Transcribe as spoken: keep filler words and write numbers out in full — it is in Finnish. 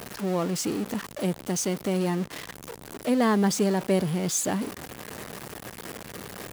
huoli siitä, että se teidän elämä siellä perheessä